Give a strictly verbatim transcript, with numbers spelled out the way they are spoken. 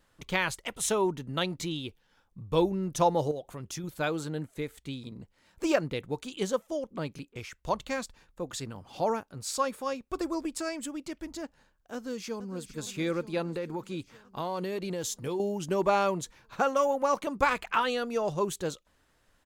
Cast episode ninety, Bone Tomahawk from two thousand fifteen. The Undead Wookiee is a fortnightly-ish podcast focusing on horror and sci-fi, but there will be times where we dip into other genres, because here at the Undead Wookiee, our nerdiness knows no bounds. Hello and welcome back. I am your host as